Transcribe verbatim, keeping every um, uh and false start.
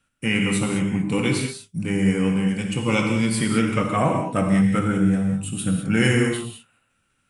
Eh, los agricultores de donde viene el chocolate, es decir, del cacao, también perderían sus empleos.